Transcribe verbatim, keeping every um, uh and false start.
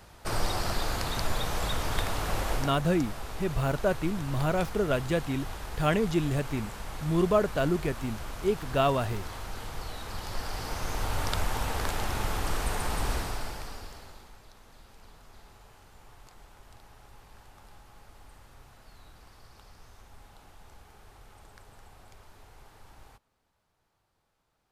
नाधई हे भारतातील महाराष्ट्र राज्यातील ठाणे जिल्ह्यातील मुरबाड तालुक्यातील एक गाव आहे.